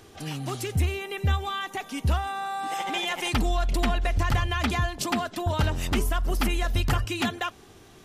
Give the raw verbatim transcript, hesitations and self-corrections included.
Mm. Put it in him now want take it all. Me have a go tool better than a girl throw tool. This a pussy have a cocky and a